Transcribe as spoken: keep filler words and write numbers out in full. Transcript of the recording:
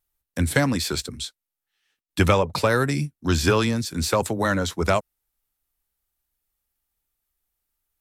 and family systems. Develop clarity, resilience, and self-awareness without